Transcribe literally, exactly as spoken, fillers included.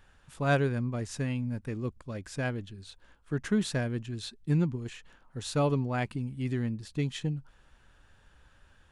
flatter them by saying that they look like savages, for true savages in the bush are seldom lacking either in distinction